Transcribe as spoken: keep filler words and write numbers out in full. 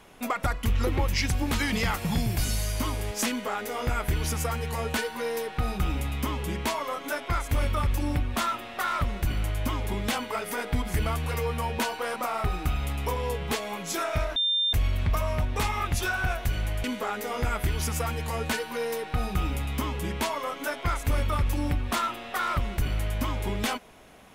On bataille tout le monde juste pour m'unir à coup. Si m'pas dans la vie, c'est ça Nicole dégré pour. Li bolon nek passe moi tant coup, pam pam. Qu'on y a m'pral faire toute vie, m'après le nom bon pébal. Oh bon Dieu, oh bon Dieu. Si m'pas dans la vie, c'est ça Nicole dégré pour. Li bolon nek passe moi tant coup, pam pam. Qu'on y a